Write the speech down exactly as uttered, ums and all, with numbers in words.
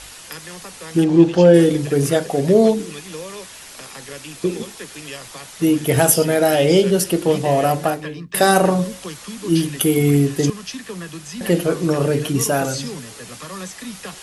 Abbiamo fatto anche un grupo de delincuencia común, y que esa zona era de ellos, que por favor apaguen el carro y que, que nos requisaran.